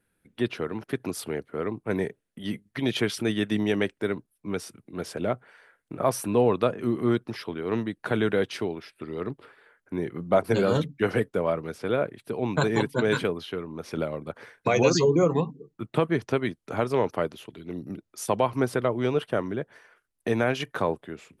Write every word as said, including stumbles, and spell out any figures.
Geçiyorum. Fitness'ımı yapıyorum. Hani y- gün içerisinde yediğim yemeklerim mes- mesela hani aslında orada ö- öğütmüş oluyorum. Bir kalori açığı oluşturuyorum. Hani bende Hı hı. birazcık göbek de var mesela. İşte onu da eritmeye çalışıyorum mesela orada. Bu arada Faydası oluyor mu? tabii tabii her zaman faydası oluyor. Yani sabah mesela uyanırken bile enerjik kalkıyorsun.